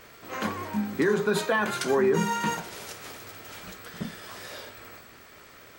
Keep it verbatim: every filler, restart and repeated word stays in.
Here's the stats for you.